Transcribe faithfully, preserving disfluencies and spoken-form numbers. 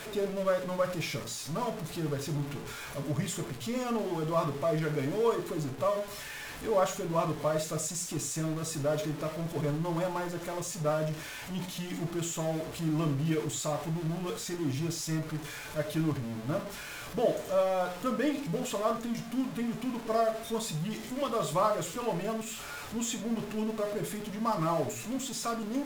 que ele não vai, não vai ter chance. Não porque vai ser muito... O risco é pequeno, o Eduardo Paes já ganhou e coisa e tal. Eu acho que o Eduardo Paes está se esquecendo da cidade que ele está concorrendo. Não é mais aquela cidade em que o pessoal que lambia o saco do Lula se elegia sempre aqui no Rio, né? Bom, uh, também Bolsonaro tem de tudo, tem de tudo para conseguir uma das vagas, pelo menos, no segundo turno para prefeito de Manaus. Não se sabe nem